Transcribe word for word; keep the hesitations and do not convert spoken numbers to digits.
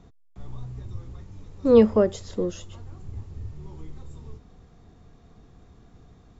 не хочет слушать